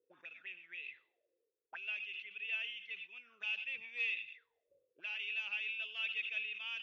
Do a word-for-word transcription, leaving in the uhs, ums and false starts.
करते हुए, अल्लाह के किबरियाई के गुण गाते हुए, ला इलाहा इल्लल्लाह के कलिमात